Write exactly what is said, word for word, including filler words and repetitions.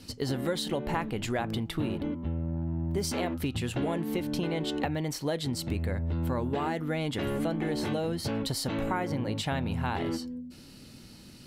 is a versatile package wrapped in tweed. This amp features one fifteen inch Eminence Legend speaker for a wide range of thunderous lows to surprisingly chimey highs.